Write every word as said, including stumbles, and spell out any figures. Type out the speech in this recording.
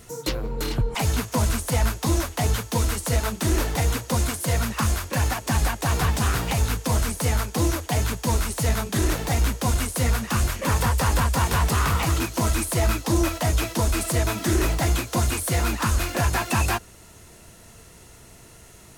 A K forty-seven, ooh, A K forty-seven, ooh, A K forty-seven, ha, ra ta ta ta ta ta ta. A K forty-seven, ooh, A K forty-seven, ooh, A K forty-seven, ha, ra ta ta ta ta ta ta. A K forty-seven, ooh, A K forty-seven, ooh, A K forty-seven, ha, ra ta ta ta.